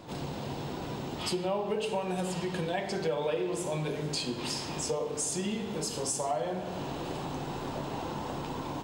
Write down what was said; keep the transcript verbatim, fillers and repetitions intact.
To know which one has to be connected, there are labels on the ink tubes. So C is for cyan,